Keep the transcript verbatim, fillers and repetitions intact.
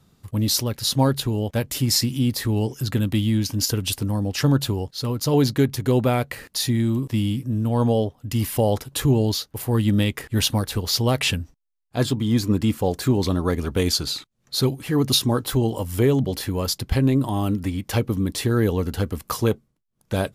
When you select a Smart Tool, that T C E tool is going to be used instead of just a normal trimmer tool. So it's always good to go back to the normal default tools before you make your Smart Tool selection, as you'll be using the default tools on a regular basis. So here with the Smart Tool available to us, depending on the type of material or the type of clip that